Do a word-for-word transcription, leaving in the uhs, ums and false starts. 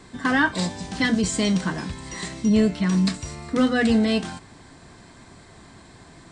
color or can be same color. You can probably make